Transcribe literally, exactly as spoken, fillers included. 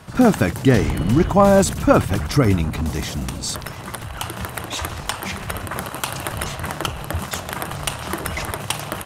Perfect game requires perfect training conditions.